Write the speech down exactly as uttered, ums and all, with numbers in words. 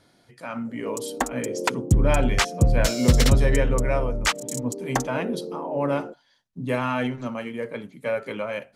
Cambios eh, estructurales, o sea, lo que no se había logrado en los últimos treinta años, ahora ya hay una mayoría calificada que lo ha